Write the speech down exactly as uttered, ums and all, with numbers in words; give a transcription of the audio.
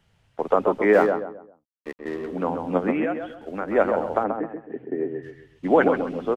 Por tanto, quedan eh, unos, unos días, unos días no bastantes, este, y bueno, nosotros